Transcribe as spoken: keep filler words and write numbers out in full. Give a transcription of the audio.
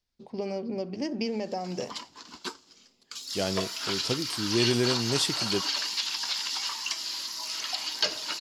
kullanılabilir bilmeden de. Yani e, tabii ki verilerin ne şekilde